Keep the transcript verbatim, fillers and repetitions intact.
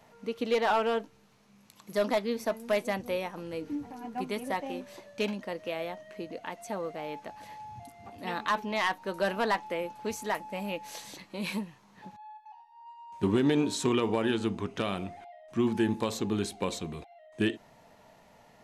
देखि लिएर और जोंका की सब पहचानते हैं। हमने विदेश जाके ट्रेनिंग करके आया, फिर अच्छा हो गया। तो आपने आपको गर्व लगता है, खुश लगते हैं। The women solar warriors of Bhutan prove the impossible is possible. They